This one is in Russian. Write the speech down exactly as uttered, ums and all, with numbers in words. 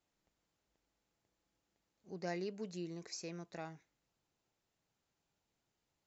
удали будильник в семь утра